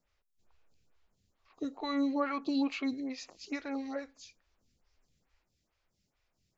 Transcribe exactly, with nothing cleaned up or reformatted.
В какую валюту лучше инвестировать?